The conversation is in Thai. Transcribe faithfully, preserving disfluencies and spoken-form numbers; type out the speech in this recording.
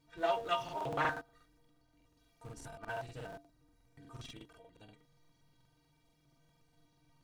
แล้วแล้วเขาบอกว่าคุณสามารถที่จะเป็นคู่ชีวิตผมได้